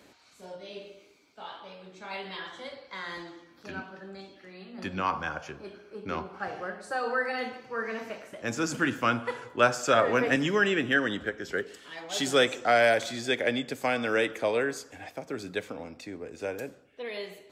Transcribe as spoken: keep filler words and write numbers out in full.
So they thought they would try to match it and came up with a mint green. Did not match it. It, it no. didn't quite work. So we're gonna we're gonna fix it. And so this is pretty fun. Les, uh, when and you weren't even here when you picked this, right? I wasn't. She's like, uh, she's like, I need to find the right colors, and I thought there was a different one too. But is that it? There is.